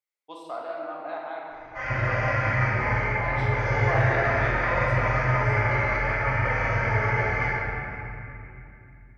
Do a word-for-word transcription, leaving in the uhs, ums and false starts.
بص عليها قبل ما اعمل اي حاجه.